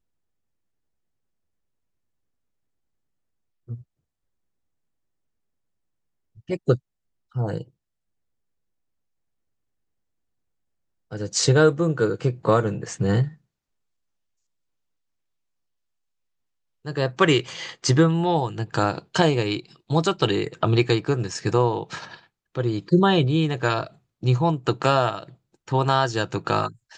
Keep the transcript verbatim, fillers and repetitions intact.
結構、はい。あ、じゃあ違う文化が結構あるんですね。なんかやっぱり自分もなんか海外、もうちょっとでアメリカ行くんですけど、やっぱり行く前になんか日本とか東南アジアとか、